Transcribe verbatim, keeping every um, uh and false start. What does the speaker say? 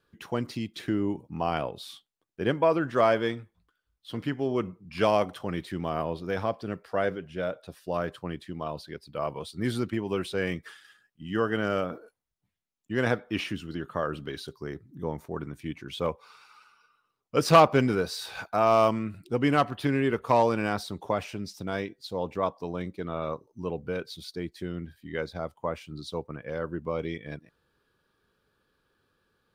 twenty-two miles. They didn't bother driving. Some people would jog twenty-two miles. They hopped in a private jet to fly twenty-two miles to get to Davos. And these are the people that are saying you're going to you're going to have issues with your cars basically going forward in the future. So let's hop into this. Um, there'll be an opportunity to call in and ask some questions tonight. So I'll drop the link in a little bit. So stay tuned. If you guys have questions, it's open to everybody. And